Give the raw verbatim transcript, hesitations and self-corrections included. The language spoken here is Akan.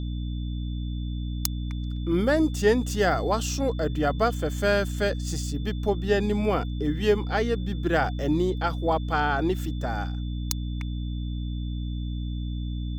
Mmɛ ntiantia a waso aduaba fɛfɛɛfɛ sisi bepɔ bi anim a ewiem ayɛ bibire a ani ahoa paa ne fitaa.